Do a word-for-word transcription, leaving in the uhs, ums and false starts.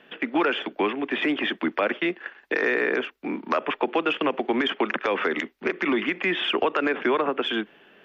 στην κούραση του κόσμου, τη σύγχυση που υπάρχει, ε, αποσκοπώντας το να αποκομίσει πολιτικά ωφέλη. Επιλογή της, όταν έρθει η ώρα θα τα συζητήσουμε.